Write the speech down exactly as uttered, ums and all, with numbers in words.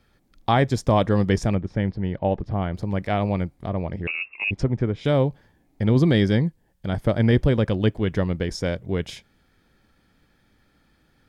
I just thought drum and bass sounded the same to me all the time. So I'm like, I don't want to, I don't want to hear it. He took me to the show and it was amazing. And I felt, and they played like a liquid drum and bass set, which